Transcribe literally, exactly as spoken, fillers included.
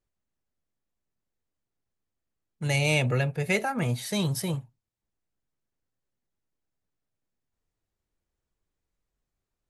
Lembro, lembro perfeitamente. Sim, sim.